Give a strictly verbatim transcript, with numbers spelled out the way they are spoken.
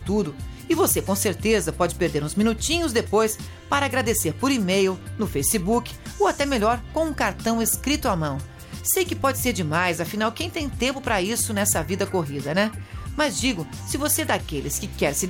tudo. E você com certeza pode perder uns minutinhos depois para agradecer por e-mail, no Facebook ou até melhor, com um cartão escrito à mão. Sei que pode ser demais, afinal quem tem tempo para isso nessa vida corrida, né? Mas digo, se você é daqueles que quer se